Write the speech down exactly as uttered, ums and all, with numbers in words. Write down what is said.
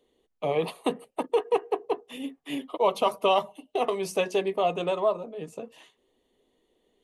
Öyle. O çok daha müstehcen ifadeler var da neyse.